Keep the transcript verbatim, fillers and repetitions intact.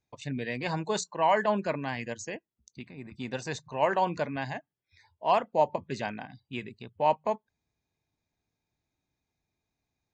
Option मिलेंगे। हमको scroll down करना है इधर से, ठीक है, ये देखिए इधर से स्क्रॉल डाउन करना है और पॉपअप पे जाना है। ये देखिए पॉपअप